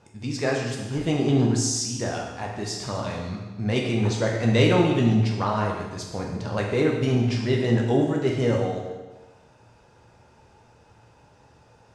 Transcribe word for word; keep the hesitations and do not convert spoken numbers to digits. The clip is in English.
These guys are just living in Reseda at this time, making this record, and they don't even drive at this point in time. Like, they are being driven over the hill